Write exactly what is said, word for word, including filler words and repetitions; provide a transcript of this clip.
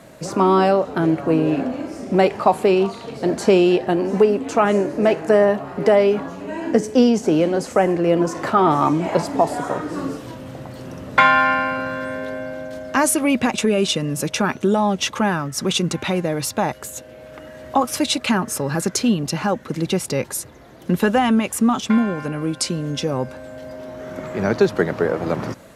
We smile and we make coffee and tea, and we try and make the day as easy and as friendly and as calm as possible. As the repatriations attract large crowds wishing to pay their respects, Oxfordshire Council has a team to help with logistics, and for them it's much more than a routine job. You know, it does bring a bit of a lump